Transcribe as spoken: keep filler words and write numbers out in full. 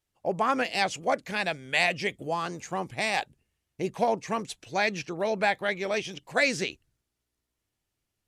Obama asked what kind of magic wand Trump had. He called Trump's pledge to roll back regulations crazy.